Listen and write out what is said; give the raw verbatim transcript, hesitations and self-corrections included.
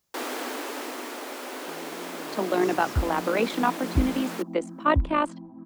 To learn about collaboration opportunities with this podcast,